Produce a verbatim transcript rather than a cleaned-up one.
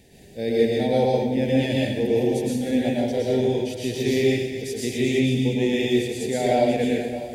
Jednalo poměrně dlouho, jsme měli na pořadu čtyři stěžejní body sociální reformy.